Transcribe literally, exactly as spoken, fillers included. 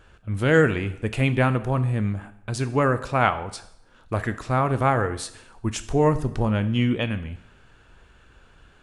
And verily there came down upon him as it were a cloud, like a cloud of arrows, which poureth upon a new enemy.